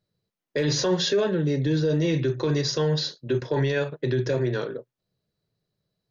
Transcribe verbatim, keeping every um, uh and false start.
Elle sanctionne les deux années de connaissances de première et de terminale.